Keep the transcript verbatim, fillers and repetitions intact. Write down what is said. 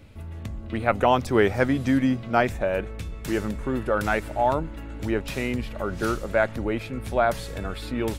We have gone to a heavy-duty knife head. We have improved our knife arm. We have changed our dirt evacuation flaps and our seals